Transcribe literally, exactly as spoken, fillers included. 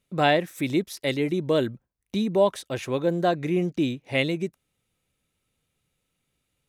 भायर, Philips LED. Bulb, Teabox ashwagandha green tea हें लेगीत